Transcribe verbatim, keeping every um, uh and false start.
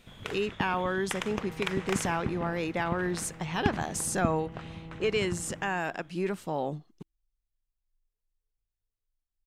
eight hours. I think we figured this out. You are eight hours ahead of us. So it is uh, a beautiful